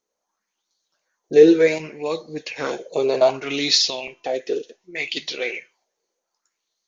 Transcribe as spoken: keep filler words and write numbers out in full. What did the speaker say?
Lil Wayne worked with her on an unreleased song titled "Make It Rain".